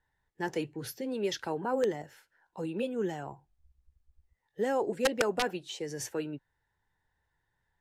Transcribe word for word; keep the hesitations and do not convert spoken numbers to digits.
Na tej pustyni mieszkał mały lew o imieniu Leo. Leo uwielbiał bawić się ze swoimi